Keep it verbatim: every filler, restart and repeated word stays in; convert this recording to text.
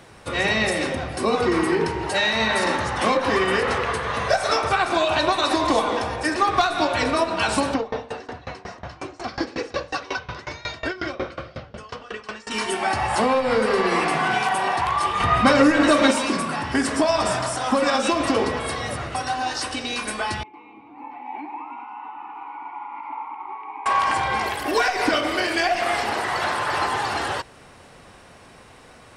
Eh, ok. Eh, ok. It's not bad for a non-Azonto. It's not bad for a non-Azonto. Man ripped up his, his pass for the Azonto. Wait a minute!